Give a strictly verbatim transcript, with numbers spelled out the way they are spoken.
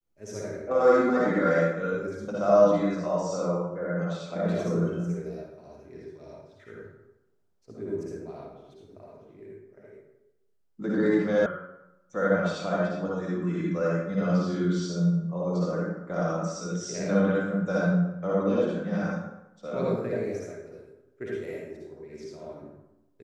It's like, oh, you might be right, but this mythology is also very much tied to religion. Consider that mythology as well. It's true. Some people would say the Bible is just mythology, right? The Greek myth very much tied to what they believe, like, you know, Zeus and all those other gods. It's yeah. no different than a religion, yeah. So well, the thing is, like, the Christianity is more based on